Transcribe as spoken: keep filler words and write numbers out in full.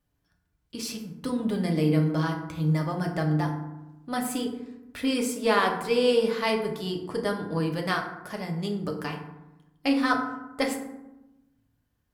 ꯏꯁꯤꯡ ꯇꯨꯡꯗꯨꯅ ꯂꯩꯔꯝꯕ ꯊꯦꯡꯅꯕ ꯃꯇꯝꯗ ꯃꯁꯤ ꯐ꯭ꯔꯤꯖ ꯌꯥꯗ꯭ꯔꯦ ꯍꯥꯏꯕꯒꯤ ꯈꯨꯗꯝ ꯑꯣꯏꯕꯅ ꯈꯔ ꯅꯤꯡꯕ ꯀꯥꯏ꯫ ꯑꯩꯍꯥꯛ ꯇꯁ